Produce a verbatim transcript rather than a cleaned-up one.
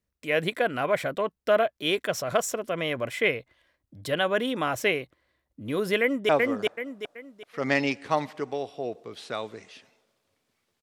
सप्तत्यधिकनवशतोत्तरएकसहस्रतमे वर्षे जनवरीमासे New Zealand From any comfortable hope of salvation.